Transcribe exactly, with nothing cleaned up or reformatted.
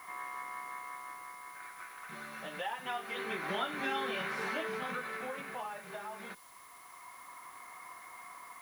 And that now gives me one million six hundred forty-five thousand.